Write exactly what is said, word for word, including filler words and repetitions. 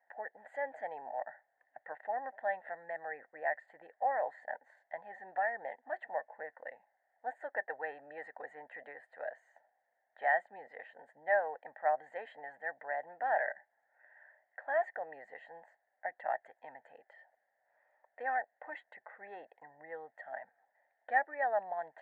important sense anymore. A performer playing from memory reacts to the aural sense and his environment much more quickly. Let's look at the way music was introduced to us. Jazz musicians know improvisation is their bread and butter. Classical musicians are taught to imitate. They aren't pushed to create in real time. Gabriela Montez